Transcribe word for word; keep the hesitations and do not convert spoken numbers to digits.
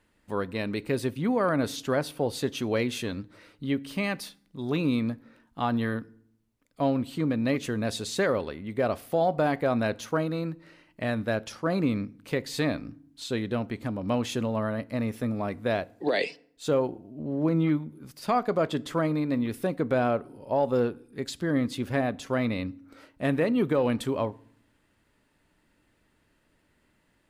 over again, because if you are in a stressful situation, you can't lean on your own human nature necessarily. You got to fall back on that training, and that training kicks in so you don't become emotional or anything like that. Right. So when you talk about your training and you think about all the experience you've had training, and then you go into a